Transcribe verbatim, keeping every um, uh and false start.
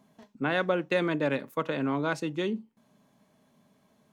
Nayaɓal temedere photo e nogas e joyi